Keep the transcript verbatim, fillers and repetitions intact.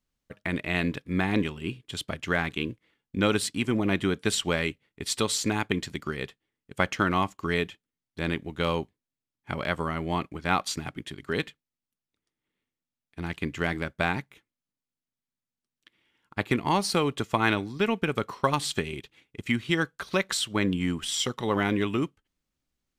and end manually just by dragging. Notice even when I do it this way, it's still snapping to the grid. If I turn off grid, then it will go however I want without snapping to the grid. And I can drag that back. I can also define a little bit of a crossfade. If you hear clicks when you circle around your loop,